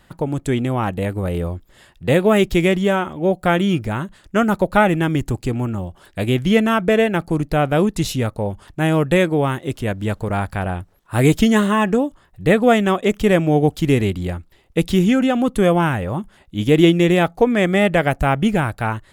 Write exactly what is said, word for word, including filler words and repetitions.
ko mutwe-ini wa ndegwa iyo. Ndegwa ikigeria gukaringa no nako kari na mituki muno, gagithie na mbere na kuruta thauti ciako, nayo ndegwa ikiambia kurakara. Hagikinya handu ndegwa ino ikiremwo gukiririria, ikihiuria mutwe wayo igeria-ini ria kumemenda gatambi gaka